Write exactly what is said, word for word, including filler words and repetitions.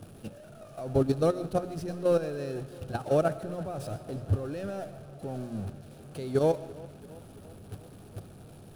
volviendo a lo que estabas diciendo de, de las horas que uno pasa, el problema con que yo